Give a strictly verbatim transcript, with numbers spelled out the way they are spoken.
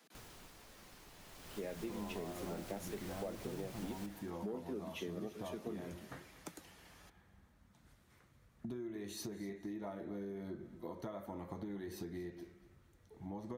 che a De Vincenzi mancasse qualche venerdì, molti lo dicevano tra i suoi colleghi. Dőlésszögét, a telefonnak a dőlésszögét mozgat.